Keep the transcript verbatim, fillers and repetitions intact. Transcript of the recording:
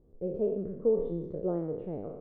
They've taken precautions to blind the trail.